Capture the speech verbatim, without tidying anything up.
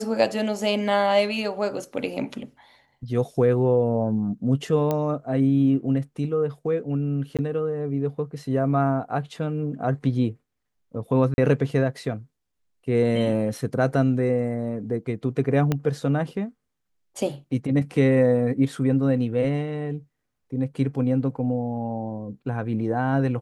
juegas? Yo no sé nada de videojuegos, por ejemplo. Yo juego mucho, hay un estilo de juego, un género de videojuegos que se llama Action R P G, o juegos de R P G de acción, que se tratan de, de que tú te creas un personaje Sí. y tienes que ir subiendo de nivel, tienes que ir poniendo como las habilidades, los